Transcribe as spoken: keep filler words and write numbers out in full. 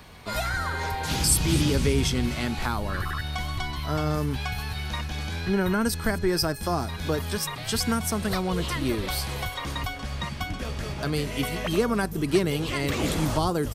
speedy evasion and power. Um, you know, not as crappy as I thought, but just just not something I wanted to use. I mean, if you, you get one at the beginning, and if you bother